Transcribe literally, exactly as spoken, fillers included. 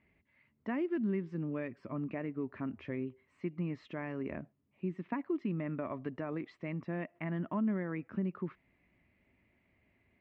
David lives and works on Gadigal country, Sydney, Australia. He's a faculty member of the Dulwich Centre and an honorary clinical